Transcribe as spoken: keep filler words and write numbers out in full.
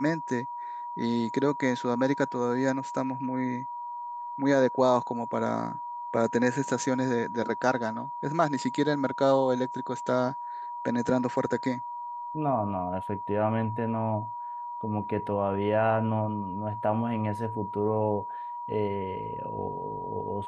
mente, y creo que en Sudamérica todavía no estamos muy, muy adecuados como para, para tener esas estaciones de, de recarga, ¿no? Es más, ni siquiera el mercado eléctrico está penetrando fuerte aquí. No, no, efectivamente no, como que todavía no, no estamos en ese futuro eh, o,